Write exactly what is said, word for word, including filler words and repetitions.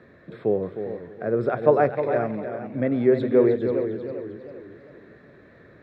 For uh, there was, I felt like um, many years ago we had this